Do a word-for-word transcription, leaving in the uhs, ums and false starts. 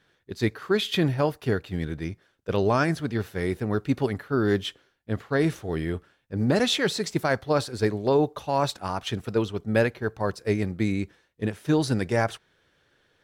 It's a Christian healthcare community that aligns with your faith and where people encourage and pray for you. And Medi-Share sixty-five plus is a low-cost option for those with Medicare Parts A and B, and it fills in the gaps.